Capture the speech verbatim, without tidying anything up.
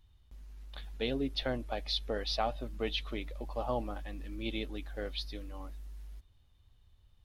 Bailey Turnpike spur south of Bridge Creek, Oklahoma and immediately curves due north.